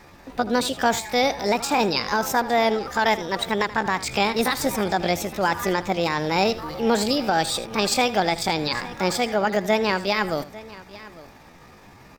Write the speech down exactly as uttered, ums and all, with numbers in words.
podnosi koszty leczenia. Osoby chore na przykład na padaczkę nie zawsze są w dobrej sytuacji materialnej i możliwość tańszego leczenia, tańszego łagodzenia objawów